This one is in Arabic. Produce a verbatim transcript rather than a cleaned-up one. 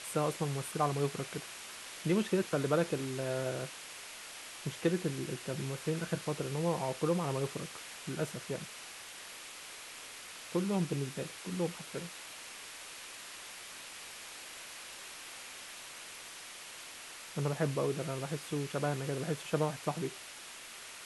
تحسها أصلا ممثلة على ما يفرج كده. دي مشكلة، خلي بالك ال- مشكلة ال- الممثلين آخر فترة إن هم كلهم على ما يفرج للأسف يعني. كلهم بالنسبة لي، كلهم حرفيا. أنا بحبه أوي ده، أنا بحسه شبهنا كده، بحسه شبه واحد صاحبي.